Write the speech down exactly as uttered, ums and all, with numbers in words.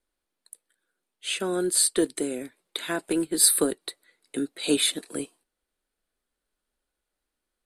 Sean stood there, tapping his foot impatiently.